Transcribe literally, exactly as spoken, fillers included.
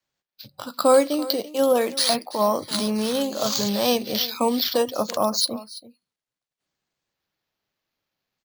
According to Eilert Ekwall, the meaning of the name is "homestead of Aussie".